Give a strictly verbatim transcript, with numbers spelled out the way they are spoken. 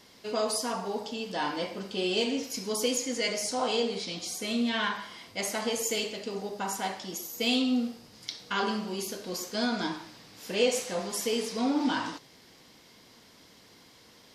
Qual é o sabor que dá, né? Porque ele, se vocês fizerem só ele, gente, sem a, essa receita que eu vou passar aqui, sem a linguiça toscana fresca, vocês vão amar.